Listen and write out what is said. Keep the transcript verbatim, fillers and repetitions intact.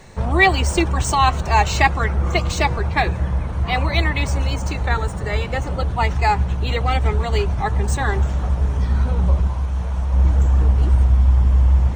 really super soft uh, shepherd, thick shepherd coat. And we're introducing these two fellas today. It doesn't look like uh, either one of them really are concerned.